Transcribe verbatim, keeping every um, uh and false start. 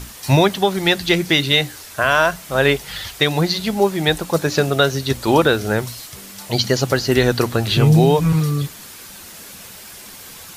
Um monte de movimento de R P G. Ah, olha aí. Tem um monte de movimento acontecendo nas editoras, né? A gente tem essa parceria Retropunk Jambô. Hum.